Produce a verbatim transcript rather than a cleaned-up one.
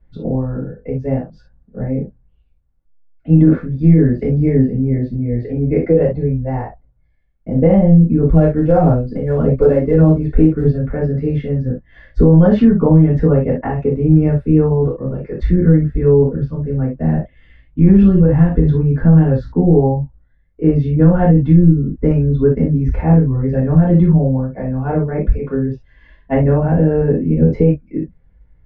or exams, right? And you do it for years and years and years and years, and you get good at doing that. And then you apply for jobs, and you're like, but I did all these papers and presentations. And so unless you're going into like an academia field or like a tutoring field or something like that, usually what happens when you come out of school is you know how to do things within these categories. I know how to do homework. I know how to write papers. I know how to, you know, take